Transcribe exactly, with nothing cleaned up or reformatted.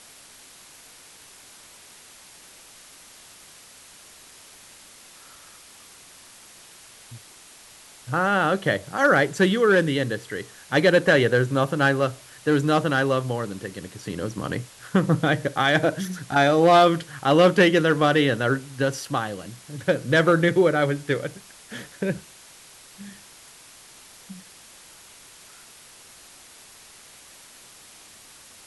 Ah, okay. All right. So you were in the industry. I gotta tell you, there's nothing I love. There was nothing I love more than taking a casino's money. I, I, I loved, I loved taking their money and they're just smiling. Never knew what I was doing.